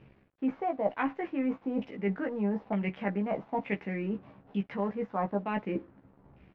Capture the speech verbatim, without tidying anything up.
He said that after he received the good news from the cabinet secretary, he told his wife about it.